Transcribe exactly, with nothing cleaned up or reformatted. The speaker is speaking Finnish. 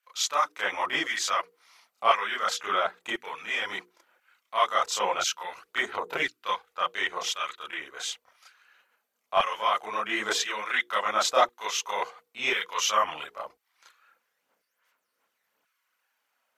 Stakkengo divisa, Aro Jyväskylä, Kipon niemi, Agatsonesko, Piho Tritto tai Piho Starto dives. Aro Vaakuno dives Joon Rikkavena Stakkosko, Ieko Samlipa.